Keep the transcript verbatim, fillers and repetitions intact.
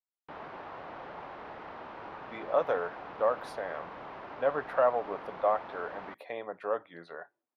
The other, Dark Sam, never traveled with the Doctor and became a drug user.